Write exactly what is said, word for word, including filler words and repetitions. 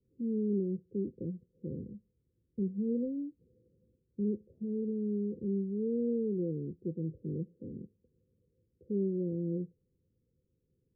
Nice deep breath here. Inhaling and exhaling and really giving permission to arise